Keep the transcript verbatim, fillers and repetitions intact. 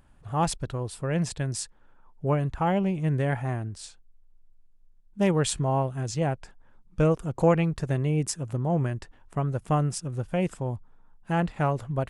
Hospitals, for instance, were entirely in their hands. They were small as yet, built according to the needs of the moment from the funds of the faithful, and held but